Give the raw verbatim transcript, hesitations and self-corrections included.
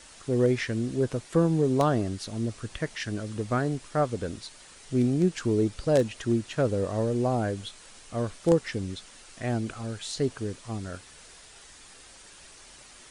declaration, with a firm reliance on the protection of divine providence, we mutually pledge to each other our lives, our fortunes, and our sacred honor.